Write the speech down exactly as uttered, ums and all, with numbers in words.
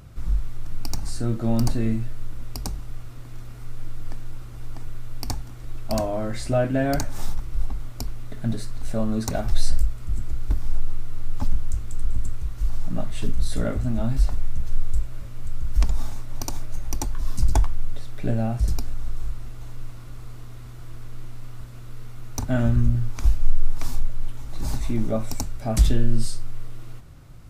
So go into our slide layer and just fill in those gaps, and that should sort everything out. Just play that. Um, just a few rough patches.